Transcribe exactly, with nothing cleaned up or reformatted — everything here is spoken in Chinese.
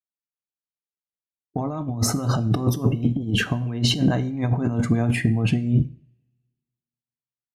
勃拉姆斯的很多作品已成为现代音乐会的主要曲目之一。